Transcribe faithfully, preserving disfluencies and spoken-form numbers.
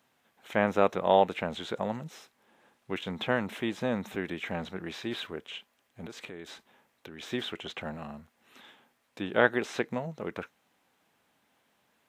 fans out to all the transducer elements, which in turn feeds in through the transmit-receive switch. In this case, the receive switch is turned on. The aggregate signal that we